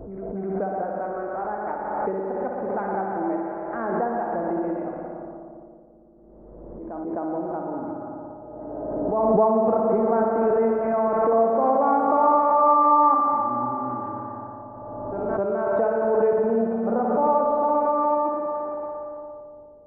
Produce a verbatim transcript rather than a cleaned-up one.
nyumbah dasar masyarakat ben cekep ditangkap bumet anda tak ganti ini di kampung-kampung ini wong-wong pergi watire neodo sholata senajan uripmu reposo